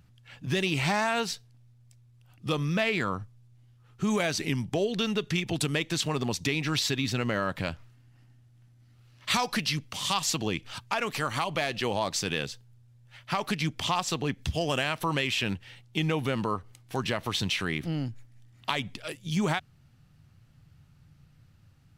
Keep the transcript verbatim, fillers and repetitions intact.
Then he has the mayor who has emboldened the people to make this one of the most dangerous cities in America. How could you possibly, I don't care how bad Joe Hogsett is, how could you possibly pull an affirmation in November for Jefferson Shreve? Mm. I, uh, you have.